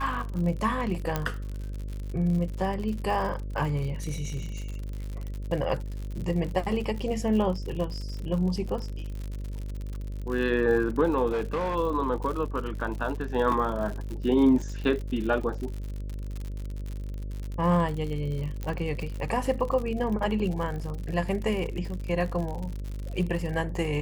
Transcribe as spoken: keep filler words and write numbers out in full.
Ah, Metallica. Metallica. Ah, ya, ya. Sí, sí, sí, sí, sí. Bueno, de Metallica, ¿quiénes son los, los, los músicos? Pues bueno, de todo no me acuerdo, pero el cantante se llama James Hetfield, algo así. Ah, ya, ya, ya, ya. Ok, ok. Acá hace poco vino Marilyn Manson. La gente dijo que era como impresionante